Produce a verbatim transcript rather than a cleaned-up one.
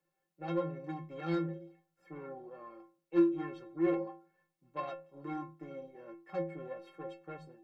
not only lead the army through uh, eight years of war, but lead the uh, country as first president